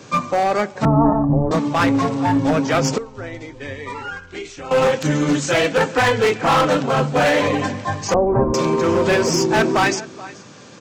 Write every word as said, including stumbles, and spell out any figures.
For a car or a bike or just a rainy day, be sure to save the friendly Commonwealth way. So listen to this advice.